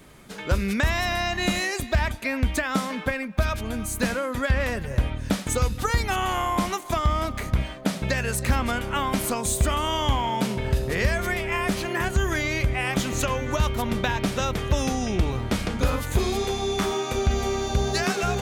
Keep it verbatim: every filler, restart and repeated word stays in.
The man is back in town, painting purple instead of red. So bring on the funk that is coming on so strong. Every action has a reaction, so welcome back the fool. The fool.